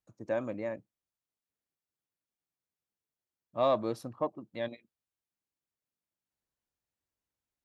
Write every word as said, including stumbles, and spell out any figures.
تتعمل يعني. آه، بس نخطط يعني